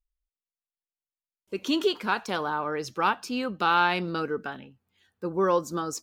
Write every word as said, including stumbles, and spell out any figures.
The Kinky Cocktail Hour is brought to you by Motor Bunny, the world's most